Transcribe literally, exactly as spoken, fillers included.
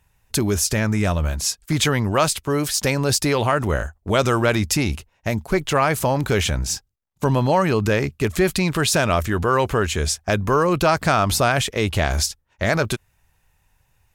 to withstand the elements. Featuring rust-proof stainless steel hardware, weather-ready teak, and quick-dry foam cushions. For Memorial Day, get fifteen percent off your Burrow purchase at burrow dot com slash A cast and up to